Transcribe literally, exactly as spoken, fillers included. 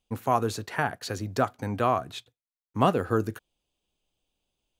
father's attacks as he ducked and dodged. Mother heard the